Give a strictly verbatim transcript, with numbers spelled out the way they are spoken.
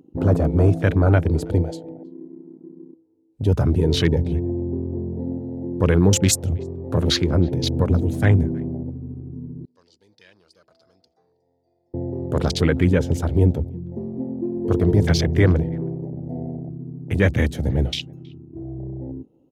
La llamé hermana de mis primas. Yo también soy de aquí. Por el Mus Bistro, por los gigantes, por la dulzaina, por los veinte años de apartamento, por las chuletillas en Sarmiento, porque empieza septiembre y ya te echo de menos.